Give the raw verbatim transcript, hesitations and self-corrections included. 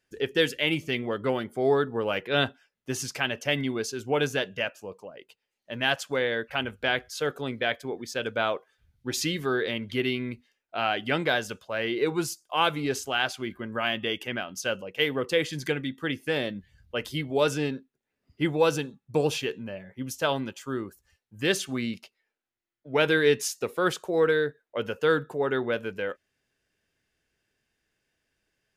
If there's anything where going forward, we're like, uh, this is kind of tenuous, is what does that depth look like? And that's where kind of back circling back to what we said about receiver and getting uh, young guys to play. It was obvious last week when Ryan Day came out and said like, hey, rotation's going to be pretty thin. Like he wasn't, he wasn't bullshitting there. He was telling the truth. This week, whether it's the first quarter or the third quarter, whether they're